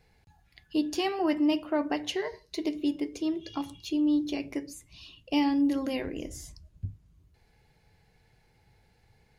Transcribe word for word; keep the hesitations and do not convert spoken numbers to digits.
He teamed with Necro Butcher to defeat the team of Jimmy Jacobs and Delirious.